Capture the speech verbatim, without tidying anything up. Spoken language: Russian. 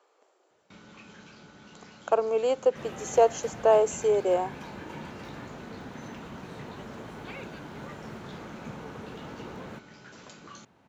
кармелита пятьдесят шестая серия.